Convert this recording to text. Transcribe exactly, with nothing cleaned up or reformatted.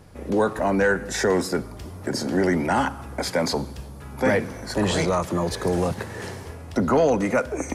Work on there shows that it's really not a stenciled thing. Right, it's finishes great. Off an old school look. The gold, you got